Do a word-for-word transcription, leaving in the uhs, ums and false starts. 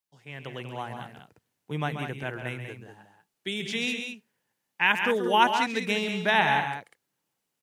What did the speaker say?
handling lineup. We might need a better name than that. B G, after watching the game back,